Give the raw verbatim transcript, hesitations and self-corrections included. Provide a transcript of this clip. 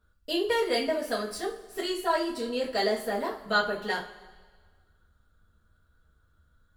Inter రెండవ సంవత్సరం Shri Sai junior కళాశాల బాపట్ల.